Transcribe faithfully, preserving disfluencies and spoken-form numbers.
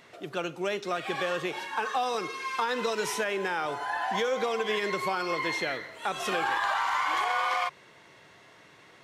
You've got a great likeability. And, Owen, I'm going to say now, you're going to be in the final of the show. Absolutely.